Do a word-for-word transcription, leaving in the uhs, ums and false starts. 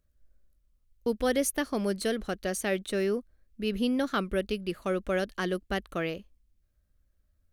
উপদেষ্টা সমুজ্জ্বল ভট্টাচাৰ্যইও বিভিন্ন সাম্প্ৰতিক দিশৰ ওপৰত আলোকপাত কৰে